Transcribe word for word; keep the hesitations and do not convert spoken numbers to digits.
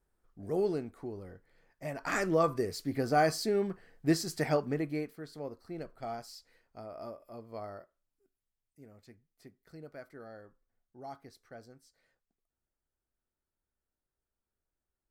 Roland cooler. And I love this because I assume this is to help mitigate, first of all, the cleanup costs uh, of our, you know, to, to clean up after our raucous presence.